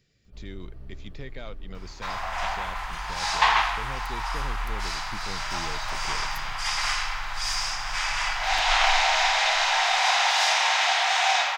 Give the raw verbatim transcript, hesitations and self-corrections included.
to, if you take out, you know, the South, South and South, they have, they still have Florida with two point three yards per carry.